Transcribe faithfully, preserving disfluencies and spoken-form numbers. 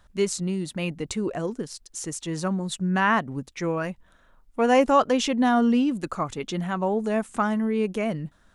This news made the two eldest sisters almost mad with joy, for they thought they should now leave the cottage and have all their finery again.